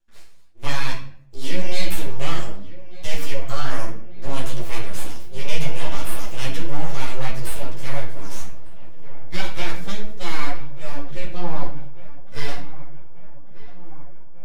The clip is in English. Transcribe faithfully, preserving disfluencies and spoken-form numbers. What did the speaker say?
that you need to know if you are going to defend yourself. You need to know that stuff. And I do know that I like to sort of characters. Yeah, I think that, you know, people that